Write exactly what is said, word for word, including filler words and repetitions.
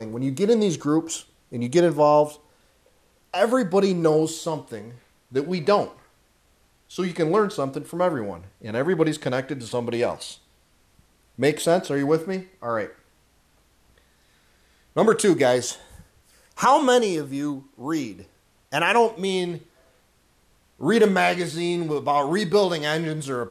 When you get in these groups and you get involved, everybody knows something that we don't. So you can learn something from everyone. And everybody's connected to somebody else. Make sense? Are you with me? All right. Number two, guys. How many of you read? And I don't mean read a magazine about rebuilding engines or a